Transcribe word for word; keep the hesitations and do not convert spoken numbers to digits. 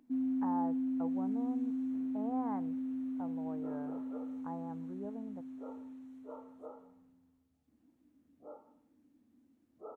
As a woman and a lawyer, I am reeling the